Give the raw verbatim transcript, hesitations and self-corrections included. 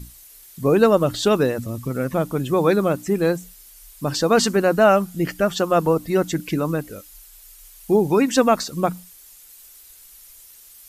ואוי לו המחשבת, איפה הקודש בו, ואוי לו מאצילס, מחשבה של בן אדם נכתב שם באותיות של קילומטר. הוא רואים שם